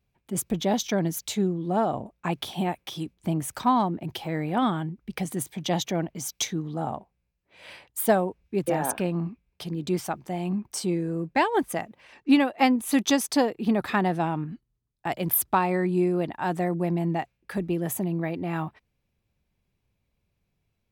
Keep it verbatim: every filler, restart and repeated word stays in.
This progesterone is too low. I can't keep things calm and carry on because this progesterone is too low. So it's Yeah. asking, can you do something to balance it? You know, and so just to, you know, kind of um, uh, inspire you and other women that could be listening right now,